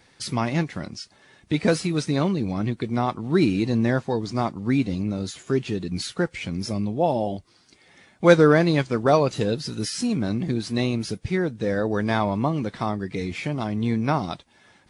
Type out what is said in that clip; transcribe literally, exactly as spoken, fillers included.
my entrance, because he was the only one who could not read, and therefore was not reading those frigid inscriptions on the wall. Whether any of the relatives of the seamen whose names appeared there were now among the congregation, I knew not,